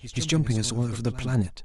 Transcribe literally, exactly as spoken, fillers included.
He's jumping us all over the planet.